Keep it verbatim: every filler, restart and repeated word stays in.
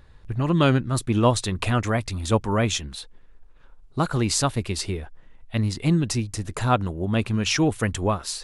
but not a moment must be lost in counteracting his operations. Luckily Suffolk is here, and his enmity to the Cardinal will make him a sure friend to us.